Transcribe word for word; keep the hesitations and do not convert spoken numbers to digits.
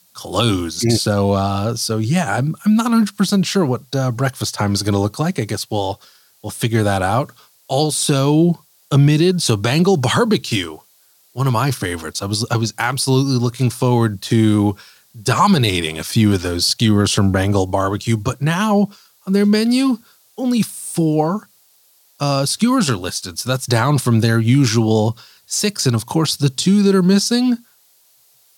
closed. Mm. So, uh, so yeah, I'm I'm not one hundred percent sure what uh, breakfast time is going to look like. I guess we'll we'll figure that out. Also omitted, so Bengal barbecue, one of my favorites. I was I was absolutely looking forward to dominating a few of those skewers from Bengal barbecue, but now on their menu, only four uh, skewers are listed. So that's down from their usual six. And of course, the two that are missing,